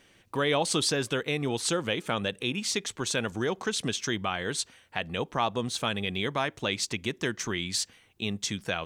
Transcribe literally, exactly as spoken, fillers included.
Gray also says their annual survey found that eighty-six percent of real Christmas tree buyers had no problems finding a nearby place to get their trees in two thousand